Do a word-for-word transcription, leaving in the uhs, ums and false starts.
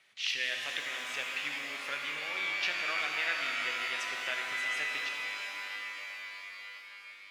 c'è il fatto che non sia più fra di noi, c'è però la meraviglia di riascoltare questi sette